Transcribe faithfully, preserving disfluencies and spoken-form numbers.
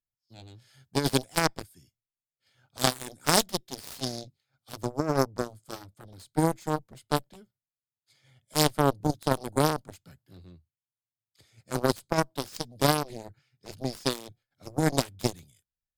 Mm-hmm. There's an apathy. Uh, and I get to see uh, the world both from, from a spiritual perspective and from a boots on the ground perspective. Mm-hmm. And what sparked us sitting down here is me saying, uh, we're not getting it.